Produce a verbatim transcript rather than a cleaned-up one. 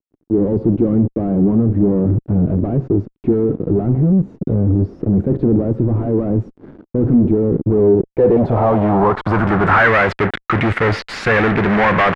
You're also joined by one of your uh, advisors, Jur Langhans, uh, who's an executive advisor for HiRise. Welcome, Jur. We'll get into how you work specifically with HiRise, but could you first say a little bit more about